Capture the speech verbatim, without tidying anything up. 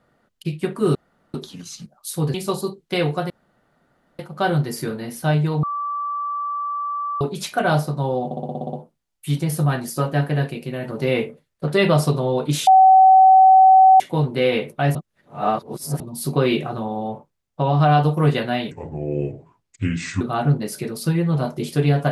結局、厳しいな。そうです。新卒ってお金かかるんですよね。採用も、一からその、ビジネスマンに育て上げなきゃいけないので、例えばその、一仕込んで、あいさん、あ、あのすごい、あの、パワハラどころじゃないあの、研修があるんですけど、そういうのだって一人当たり